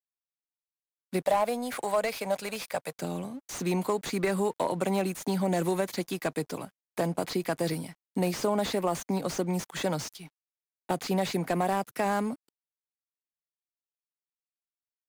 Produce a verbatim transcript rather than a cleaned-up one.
Vyprávění v úvodech jednotlivých kapitol s výjimkou příběhu o obrně lícního nervu ve třetí kapitole. Ten patří Kateřině. Nejsou naše vlastní osobní zkušenosti. Patří našim kamarádkám,